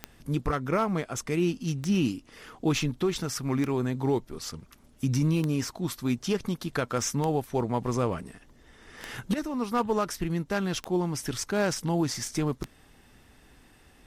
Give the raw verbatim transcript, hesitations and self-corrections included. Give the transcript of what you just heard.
не программой, а скорее идеей, очень точно сформулированной Гроппиусом. Единение искусства и техники как основа формообразования. Для этого нужна была экспериментальная школа-мастерская с новой системой